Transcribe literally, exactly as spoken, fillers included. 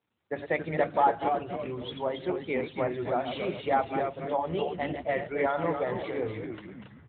The second party includes voice of case by Ludashi, Giappia Fantoni, and Adriano Ventura.